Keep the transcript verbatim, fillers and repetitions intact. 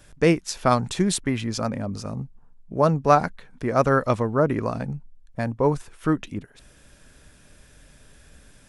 Bates found two species on the Amazon, one black, the other of a ruddy line, and both fruit eaters.